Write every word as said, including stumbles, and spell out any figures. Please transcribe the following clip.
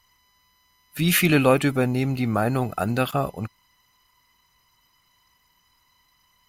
Wie viele Leute übernehmen die Meinung anderer und